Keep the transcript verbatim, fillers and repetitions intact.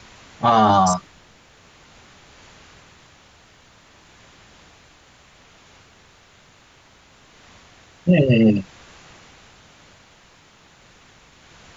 ああ、ええ、